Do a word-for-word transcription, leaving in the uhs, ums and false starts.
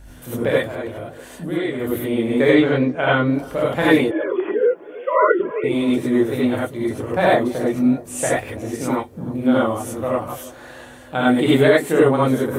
the bed paper, really everything you need. They even um, put a penny there. You need to do the thing you have to do to prepare, which takes seconds. It's not no arts and crafts. Um, they give you extra ones of